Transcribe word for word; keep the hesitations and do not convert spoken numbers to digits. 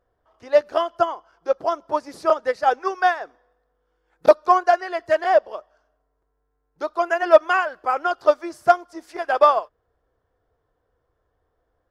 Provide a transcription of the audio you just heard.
qu'il est grand temps de prendre position déjà nous-mêmes, de condamner les ténèbres, de condamner le mal par notre vie sanctifiée d'abord.